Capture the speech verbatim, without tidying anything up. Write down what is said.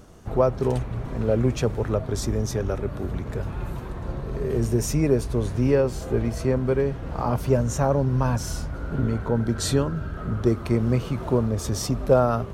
Cuatro en la lucha por la presidencia de la República. Es decir, estos días de diciembre afianzaron más mi convicción de que México necesita